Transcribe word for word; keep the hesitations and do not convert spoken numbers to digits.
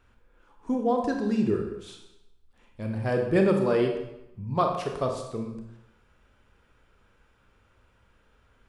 who wanted leaders and had been of late much accustomed